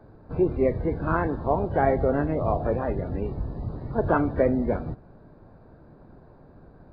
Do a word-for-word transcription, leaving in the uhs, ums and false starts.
ที่เกียจที่ค้านของใจตัวนั้นให้ออกไปได้อย่างนี้ก็จำเป็นอย่าง